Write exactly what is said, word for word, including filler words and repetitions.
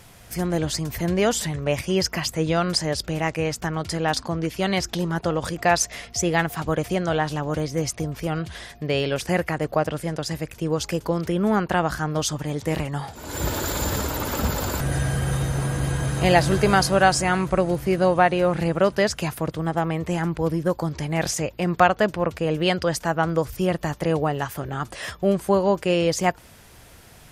de los incendios en Begís, Castellón. Se espera que esta noche las condiciones climatológicas sigan favoreciendo las labores de extinción de los cerca de cuatrocientos efectivos que continúan trabajando sobre el terreno. En las últimas horas se han producido varios rebrotes que afortunadamente han podido contenerse, en parte porque el viento está dando cierta tregua en la zona. Un fuego que se ha